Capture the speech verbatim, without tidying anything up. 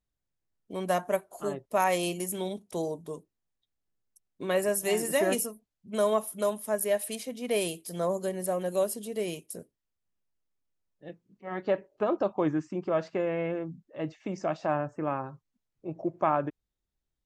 Não dá pra Ai, culpar eles num todo. Mas às é, vezes é você, isso, não, a- não fazer a ficha direito, não organizar o negócio direito. é, pior que é tanta coisa assim que eu acho que é, é difícil achar, sei lá, um culpado.